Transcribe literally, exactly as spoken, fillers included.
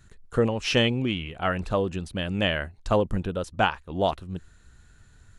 Colonel Shang Li, our intelligence man there, teleprinted us back a lot of material.